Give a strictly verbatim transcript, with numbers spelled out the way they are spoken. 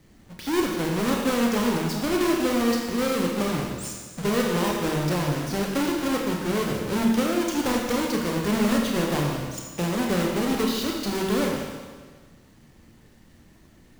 Beautiful lab-grown diamonds radiantly brilliant minds. Their lab-grown diamonds are independently graded and guaranteed identical to natural diamonds, and they're ready to ship to you again.